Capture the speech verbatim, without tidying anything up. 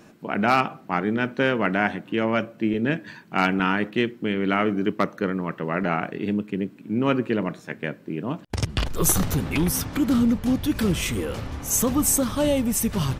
වඩා පරිණත වඩා හැකියාවක් තියෙන නායකයෙක් මේ වෙලාවේ ඉදිරිපත් කරනවට වඩා එහෙම කෙනෙක් ඉන්නවද කියලා මට සැකයක් තියෙනවා. දසත නිවුස් ප්‍රධාන පුවත් විකාශය සවස් හයයි විසිපහට